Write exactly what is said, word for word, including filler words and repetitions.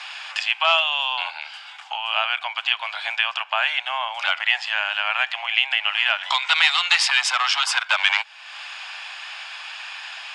anticipado uh-huh. o haber competido contra gente de otro país, ¿no? Una claro. experiencia, la verdad, que muy linda e inolvidable. Contame, ¿dónde se desarrolló el certamen?